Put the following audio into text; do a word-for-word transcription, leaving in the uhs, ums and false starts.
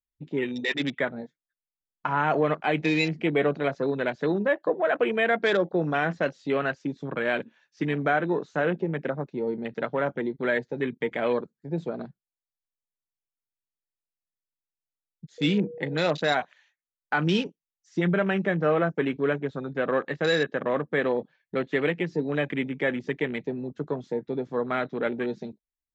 que el de David Carnage. Ah, bueno, ahí te tienes que ver otra, la segunda. La segunda es como la primera, pero con más acción así surreal. Sin embargo, ¿sabes qué me trajo aquí hoy? Me trajo la película esta del Pecador. ¿Qué te suena? Sí, es nueva. O sea, a mí siempre me ha encantado las películas que son de terror. Esta es de terror, pero lo chévere es que según la crítica dice que mete muchos conceptos de forma natural de vez en cuando.